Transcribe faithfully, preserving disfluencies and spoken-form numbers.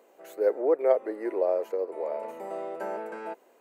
that would not be utilized otherwise.